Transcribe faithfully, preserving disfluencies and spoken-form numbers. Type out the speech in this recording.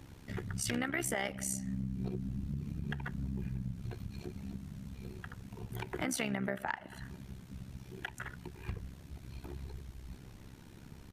String number six, and string number five.